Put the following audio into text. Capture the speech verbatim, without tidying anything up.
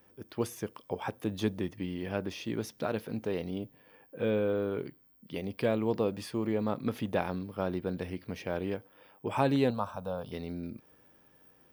توثق أو حتى تجدد بهذا الشيء، بس بتعرف أنت يعني آه يعني كان الوضع بسوريا ما, ما في دعم غالبا لهيك مشاريع، وحاليا ما حدا يعني